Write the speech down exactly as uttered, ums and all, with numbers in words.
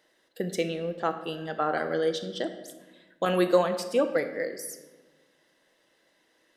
continue talking about our relationships when we go into deal breakers.